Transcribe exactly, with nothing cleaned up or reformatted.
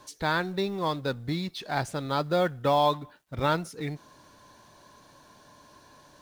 standing on the beach as another dog runs in